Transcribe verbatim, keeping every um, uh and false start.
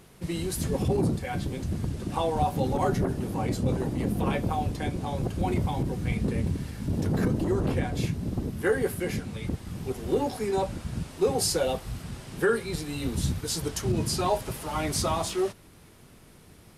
It can be used through a hose attachment to power off a larger device, whether it be a five pound, ten pound, twenty pound propane tank, to cook your catch very efficiently with little cleanup, little setup, very easy to use. This is the tool itself, the frying saucer.